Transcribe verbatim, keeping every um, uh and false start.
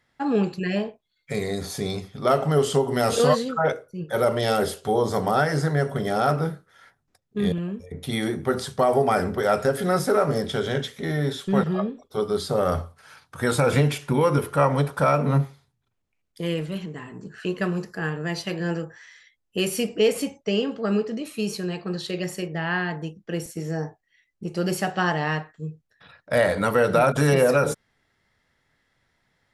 Tá muito, né? É, sim. Lá com meu sogro, minha E hoje, sogra, sim. era minha esposa mais e minha cunhada, Uhum, que participavam mais, até financeiramente, a gente que suportava uhum, toda essa. Porque essa gente toda ficava muito caro, né? é verdade. Fica muito caro. Vai chegando. Esse, esse tempo é muito difícil, né? Quando chega essa idade, que precisa de todo esse aparato, É, na de verdade, era. pessoa.